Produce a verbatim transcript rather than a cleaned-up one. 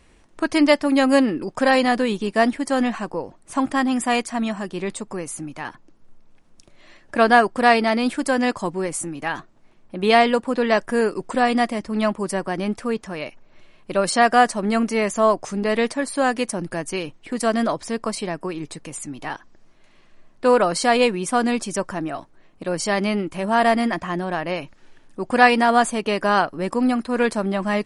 푸틴 대통령은 우크라이나도 이 기간 휴전을 하고 성탄 행사에 참여하기를 촉구했습니다. 그러나 우크라이나는 휴전을 거부했습니다. 미하일로 포돌라크 우크라이나 대통령 보좌관은 트위터에 러시아가 점령지에서 군대를 철수하기 전까지 휴전은 없을 것이라고 일축했습니다. 또 러시아의 위선을 지적하며 러시아는 대화라는 단어 아래 우크라이나와 세계가 외국 영토를 점령할